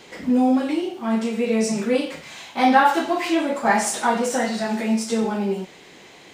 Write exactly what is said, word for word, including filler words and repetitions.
Normally I do videos in Greek, and after popular request I decided I'm going to do one in English.